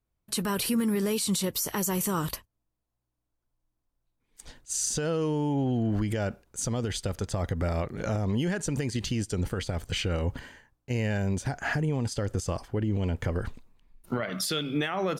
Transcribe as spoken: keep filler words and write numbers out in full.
about human relationships as I thought. So we got some other stuff to talk about. Um, you had some things you teased in the first half of the show. And h- how do you want to start this off? What do you want to cover? Right. So now let's